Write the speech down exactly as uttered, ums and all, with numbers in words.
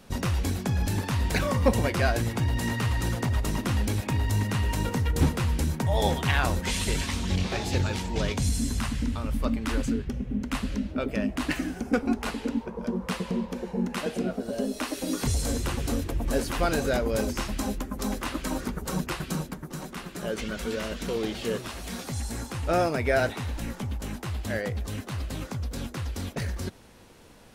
Oh my god. Oh, ow, shit. I just hit my leg on a fucking dresser. Okay. That's enough of that. As fun as that was. That's enough of that. Holy shit. Oh my god. Alright.